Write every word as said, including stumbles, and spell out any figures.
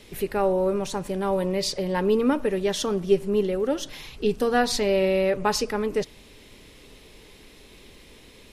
O hemos sancionado en, es, en la mínima, pero ya son diez mil euros y todas eh, básicamente